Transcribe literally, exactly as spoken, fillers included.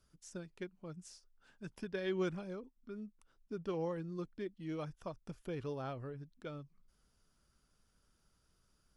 second once. And today when I opened the door and looked at you, I thought the fatal hour had come.